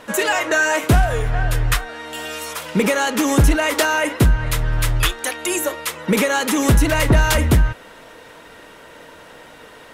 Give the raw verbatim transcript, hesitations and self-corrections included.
Till I die, hey. Me gonna do till I die. Me gonna do till I die.